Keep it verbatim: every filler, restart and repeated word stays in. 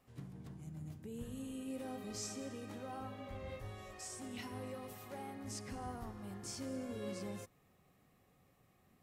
And in the beat of a city drum, see how your friends come in twos or